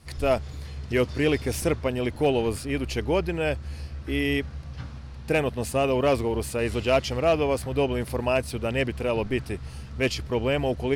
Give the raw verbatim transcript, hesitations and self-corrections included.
je otprilike srpanj ili kolovoz iduće godine i trenutno sada u razgovoru sa izvođačem radova smo dobili informaciju da ne bi trebalo biti većih problema ukoliko